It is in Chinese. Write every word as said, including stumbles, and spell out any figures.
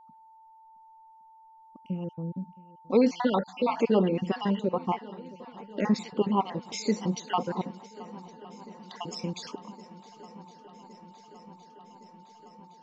嗯，我以前老知道这个名字，但是我还但是对他的事情知道不太很清楚。